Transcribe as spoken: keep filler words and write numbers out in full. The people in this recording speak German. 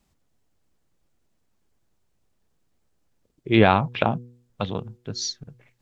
Ja, klar. Also das